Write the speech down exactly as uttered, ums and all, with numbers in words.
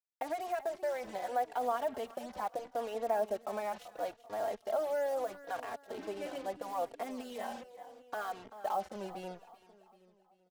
everything happens for a reason, and, like, a lot of big things happened for me that I was like, oh my gosh, like, my life's over, like, not actually, but, you know, like, the world's ending, um, also me being